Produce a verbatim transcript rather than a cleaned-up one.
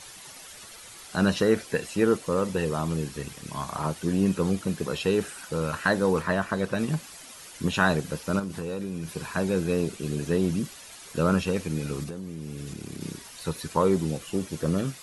انا شايف تأثير القرار ده هيبقى عامل ازاي. ما هتقولي انت ممكن تبقى شايف آه، حاجة والحقيقة حاجة تانية، مش عارف. بس انا بتهيالي ان في الحاجة زي اللي زي دي، لو انا شايف ان اللي قدامي ساتسفايد ومبسوط وتمام،